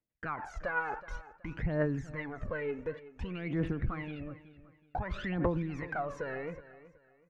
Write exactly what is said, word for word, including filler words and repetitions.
got stopped because they were playing, the teenagers were playing questionable music, I'll say.